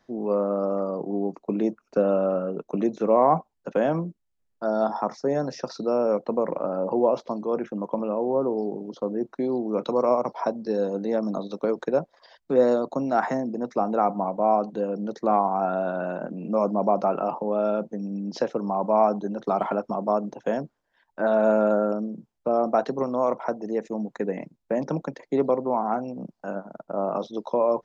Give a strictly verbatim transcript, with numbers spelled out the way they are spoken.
و- وبكلية آه، كلية زراعة، أنت فاهم. آه، حرفيا الشخص ده يعتبر آه، هو أصلا جاري في المقام الأول و- وصديقي، ويعتبر أقرب حد ليا من أصدقائي وكده. آه، كنا أحيانا بنطلع نلعب مع بعض، آه، بنطلع آه، نقعد مع بعض على القهوة، بنسافر مع بعض، نطلع رحلات مع بعض، أنت فاهم. آه، فبعتبره إنه أقرب حد ليا في يوم وكده يعني. فأنت ممكن تحكي لي برضو عن آه، آه، أصدقائك